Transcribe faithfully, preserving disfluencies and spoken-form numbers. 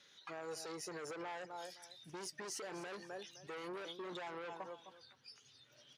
यहाँ सही से नजर ना आए। बीस बीस एम एल देंगे अपने जानवरों को।